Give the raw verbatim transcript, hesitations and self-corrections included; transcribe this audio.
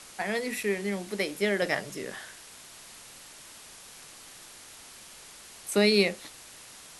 反正就是那种不得劲儿的感觉。所以